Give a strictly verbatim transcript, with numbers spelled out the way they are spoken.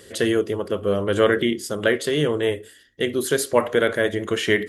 चाहिए होती है, मतलब मेजॉरिटी सनलाइट चाहिए उन्हें, एक दूसरे स्पॉट पे रखा है जिनको शेड